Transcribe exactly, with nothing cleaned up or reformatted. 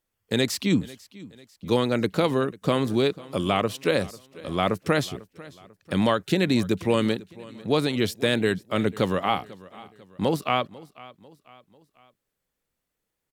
an excuse. Going undercover comes with a lot of stress, a lot of pressure. And Mark Kennedy's deployment wasn't your standard undercover op. Most op